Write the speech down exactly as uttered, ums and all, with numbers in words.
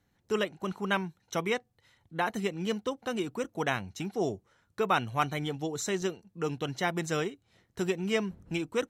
Tư lệnh Quân khu năm cho biết đã thực hiện nghiêm túc các nghị quyết của Đảng, Chính phủ, cơ bản hoàn thành nhiệm vụ xây dựng đường tuần tra biên giới, thực hiện nghiêm nghị quyết